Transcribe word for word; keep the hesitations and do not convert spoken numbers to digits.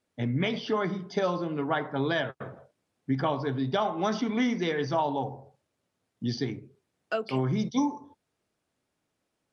and make sure he tells them to write the letter. Because if they don't, once you leave there, it's all over. You see. Okay. So he do.